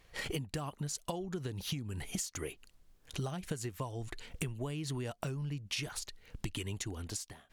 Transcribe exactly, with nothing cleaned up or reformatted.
In darkness older than human history, life has evolved in ways we are only just beginning to understand.